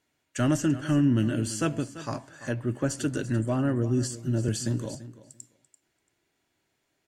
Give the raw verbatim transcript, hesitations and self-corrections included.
Jonathan Poneman of Sub Pop had requested that Nirvana release another single.